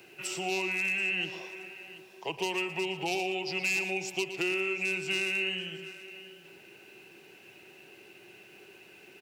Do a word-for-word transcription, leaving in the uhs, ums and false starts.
своих, который был должен ему сто князей.